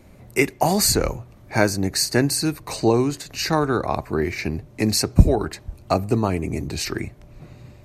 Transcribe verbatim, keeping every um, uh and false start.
It also has an extensive closed charter operation in support of the mining industry.